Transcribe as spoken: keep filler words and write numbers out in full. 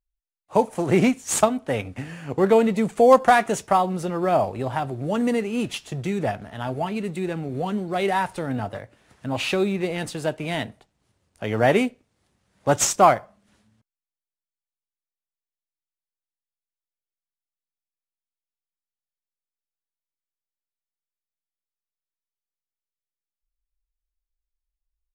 hopefully something. We're going to do four practice problems in a row. You'll have one minute each to do them, and I want you to do them one right after another, and I'll show you the answers at the end. Are you ready? Let's start.